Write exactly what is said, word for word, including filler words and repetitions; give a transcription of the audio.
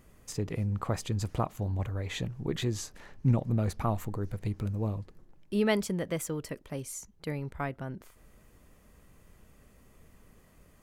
in questions of platform moderation, which is not the most powerful group of people in the world. You mentioned that this all took place during Pride Month.